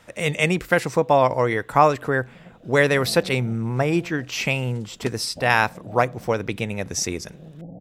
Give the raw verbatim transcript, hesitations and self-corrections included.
in any professional football or your college career where there was such a major change to the staff right before the beginning of the season?